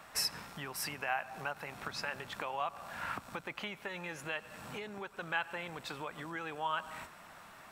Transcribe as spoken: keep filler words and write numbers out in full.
you'll see that methane percentage go up. But the key thing is that in with the methane, which is what you really want,